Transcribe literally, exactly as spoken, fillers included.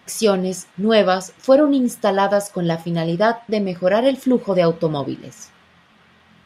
Secciones nuevas fueron instaladas con la finalidad de mejorar el flujo de automóviles.